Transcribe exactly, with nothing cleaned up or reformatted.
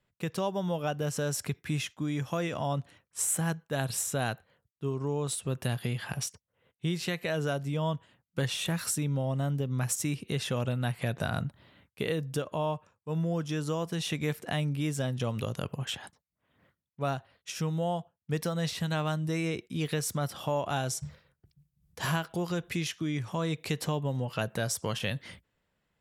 کتاب مقدس است که پیشگویی های آن صد درصد درست و دقیق است. هیچ یک از ادیان به شخصی مانند مسیح اشاره نکردند که ادعا و معجزات شگفت انگیز انجام داده باشد. و شما میتونه شنونده ای قسمت ها از تحقق پیشگویی های کتاب مقدس باشین